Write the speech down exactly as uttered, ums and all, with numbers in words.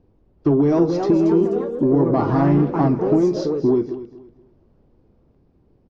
The Wales team were behind on points with